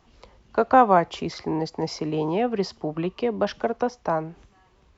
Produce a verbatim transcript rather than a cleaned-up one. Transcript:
какова численность населения в республике башкортостан